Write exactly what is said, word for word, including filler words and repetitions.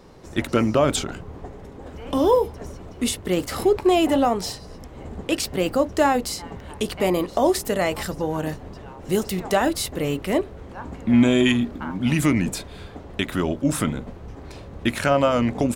Ik ben Duitser. Oh, u spreekt goed Nederlands. Ik spreek ook Duits. Ik ben in Oostenrijk geboren. Wilt u Duits spreken? Nee, liever niet. Ik wil oefenen. Ik ga naar een conferentie.